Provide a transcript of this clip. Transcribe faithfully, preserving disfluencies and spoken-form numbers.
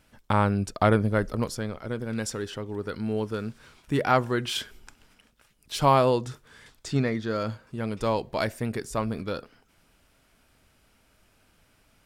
And I don't think I, I'm not saying, I don't think I necessarily struggled with it more than the average child, teenager, young adult. But I think it's something that